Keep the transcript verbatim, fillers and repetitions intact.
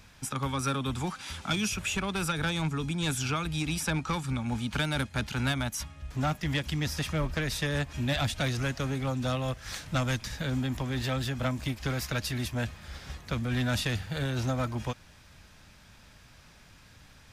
Stachowa zero do dwóch, a już w środę zagrają w Lubinie z Żalgirisem Kowno, mówi trener Petr Nemec. Na tym, w jakim jesteśmy okresie, nie aż tak źle to wyglądało. Nawet bym powiedział, że bramki, które straciliśmy, to byli nasze znowu głupoty.